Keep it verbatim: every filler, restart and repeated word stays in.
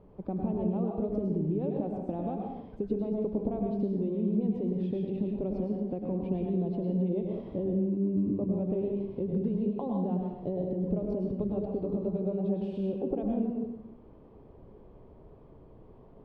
Kampania Mały Procent, Wielka Sprawa. Chcecie Państwo poprawić ten wynik więcej niż sześćdziesiąt procent, taką przynajmniej macie nadzieję, obywateli Gdyni odda ten procent podatku dochodowego na rzecz uprawnionych